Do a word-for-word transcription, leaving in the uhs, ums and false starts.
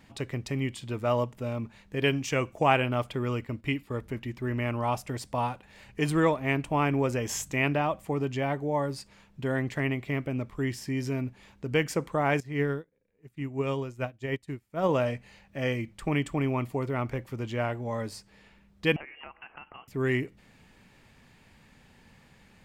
to continue to develop them. They didn't show quite enough to really compete for a fifty-three man roster spot. Israel Antwine was a standout for the Jaguars during training camp in the preseason. The big surprise here, if you will, is that Jay Tufele, a twenty twenty-one fourth round pick for the Jaguars, didn't three.